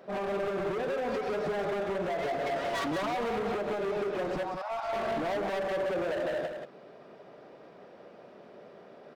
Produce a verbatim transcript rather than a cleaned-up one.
ಬೇರೆ ಒಂದು ಕೆಲಸ ಆಗಬೇಕು ಅಂದಾಗ ನಾವು ನಿಮ್ಮ ಜೊತೆ ರೀತಿ ಕೆಲಸ ನಾವು ಮಾಡ್ಕೊಡ್ತೇವೆ.